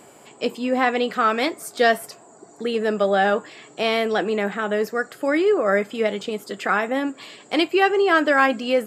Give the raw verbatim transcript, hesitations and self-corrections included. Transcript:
If you have any comments, just leave them below and let me know how those worked for you, or if you had a chance to try them. And if you have any other ideas